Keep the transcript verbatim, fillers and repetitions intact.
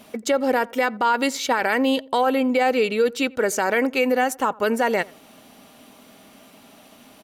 राज्यभरांतल्या बावीस शारांनी all India रेडिओची प्रसारण केंद्रां स्थापन जाल्यांत.